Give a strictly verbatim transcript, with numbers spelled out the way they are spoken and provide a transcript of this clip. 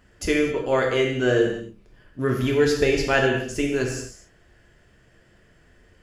tube or in the reviewer space might have seen this